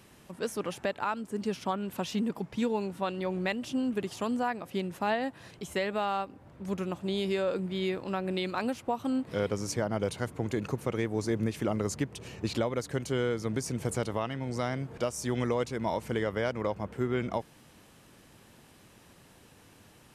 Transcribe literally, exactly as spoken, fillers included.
ist oder Spätabend sind hier schon verschiedene Gruppierungen von jungen Menschen, würde ich schon sagen, auf jeden Fall. Ich selber wurde noch nie hier irgendwie unangenehm angesprochen. Das ist hier einer der Treffpunkte in Kupferdreh, wo es eben nicht viel anderes gibt. Ich glaube, das könnte so ein bisschen verzerrte Wahrnehmung sein, dass junge Leute immer auffälliger werden oder auch mal pöbeln. Auch